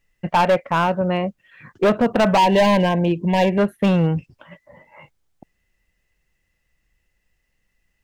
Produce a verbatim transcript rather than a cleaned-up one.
é caro, né? Eu tô trabalhando, amigo, mas assim,